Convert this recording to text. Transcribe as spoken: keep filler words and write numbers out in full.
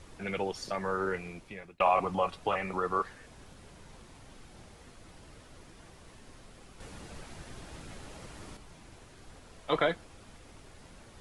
in the middle of summer, and you know the dog would love to play in the river. Okay.